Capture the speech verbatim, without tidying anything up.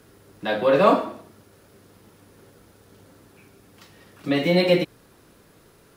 ¿De acuerdo? Me tiene que